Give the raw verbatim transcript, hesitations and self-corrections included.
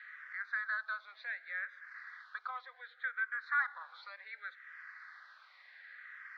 You say that doesn't say yes? Because it was to the disciples that he was